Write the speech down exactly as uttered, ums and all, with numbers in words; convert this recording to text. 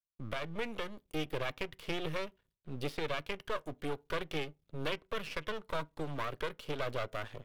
Badminton एक racket खेल है जिसे रैकेट का उपयोग करके नेट पर शटलकॉक को मारकर खेला जाता है।